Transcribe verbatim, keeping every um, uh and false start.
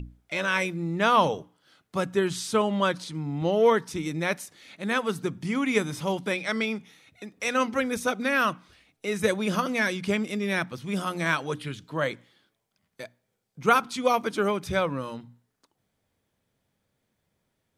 And I know, but there's so much more to you. And that's and that was the beauty of this whole thing. I mean, and, and I'll bring this up now, is that we hung out. You came to Indianapolis. We hung out, which was great. Dropped you off at your hotel room.